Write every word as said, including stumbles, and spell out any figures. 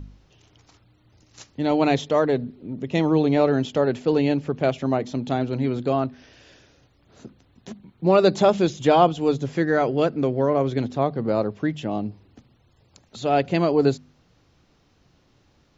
You know, when I started, became a ruling elder and started filling in for Pastor Mike sometimes when he was gone, one of the toughest jobs was to figure out what in the world I was going to talk about or preach on. So I came up with this